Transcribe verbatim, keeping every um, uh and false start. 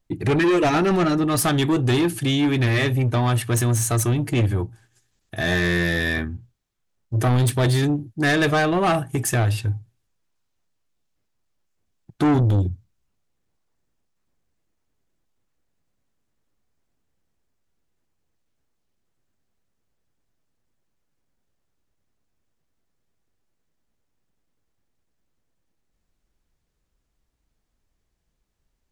Pra melhorar, namorando do nosso amigo odeia frio e neve, então acho que vai ser uma sensação incrível. É, Então a gente pode, né, levar ela lá. O que que você acha? Tudo.